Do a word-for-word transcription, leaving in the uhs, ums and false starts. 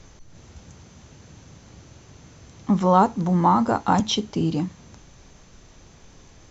влад бумага а четыре